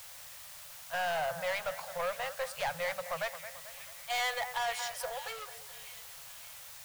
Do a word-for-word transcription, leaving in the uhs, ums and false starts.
uh, Mary McCormick, or, yeah, Mary McCormick, and uh, she's only